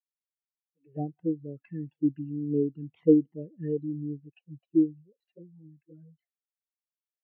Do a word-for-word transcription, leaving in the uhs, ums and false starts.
Examples are currently being made and played by early music enthusiasts worldwide.